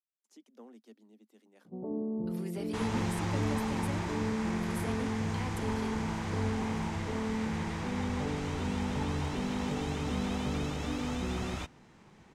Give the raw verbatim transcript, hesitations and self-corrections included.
dans les cabinets vétérinaires. Vous avez aimé ce podcast? Vous allez adorer.